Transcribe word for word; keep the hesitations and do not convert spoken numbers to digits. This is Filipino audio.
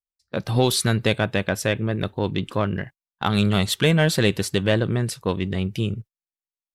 at host ng Teka Teka segment na COVID Corner, ang inyong explainer sa latest development sa COVID nineteen.